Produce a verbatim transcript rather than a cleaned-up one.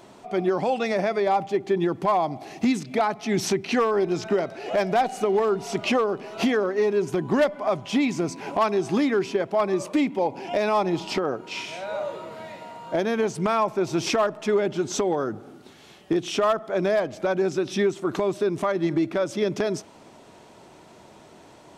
and you're holding a heavy object in your palm, he's got you secure in his grip. And that's the word secure here. It is the grip of Jesus on his leadership, on his people, and on his church. And in his mouth is a sharp two-edged sword. It's sharp and edged. That is, it's used for close-in fighting because he intends